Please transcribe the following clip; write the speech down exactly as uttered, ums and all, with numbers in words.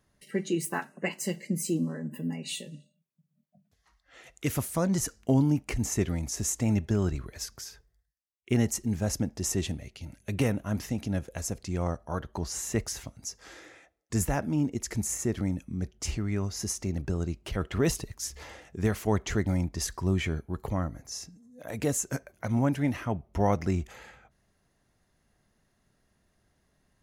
produce that better consumer information. If a fund is only considering sustainability risks in its investment decision-making, again, I'm thinking of S F D R Article six funds, does that mean it's considering material sustainability characteristics, therefore triggering disclosure requirements? I guess I'm wondering how broadly